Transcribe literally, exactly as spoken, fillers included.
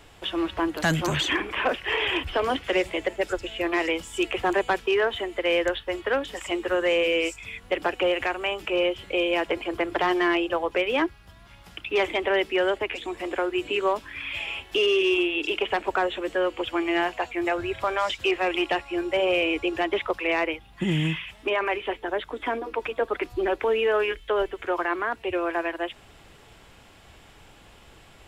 Somos tantos, ¿Tantos? somos tantos. Somos trece, trece profesionales, sí, que están repartidos entre dos centros, el centro de, del Parque del Carmen, que es eh, atención temprana y logopedia, y el centro de Pío doce, que es un centro auditivo y, y que está enfocado sobre todo pues bueno en la adaptación de audífonos y rehabilitación de, de implantes cocleares. Uh-huh. Mira, Marisa, estaba escuchando un poquito porque no he podido oír todo tu programa, pero la verdad es que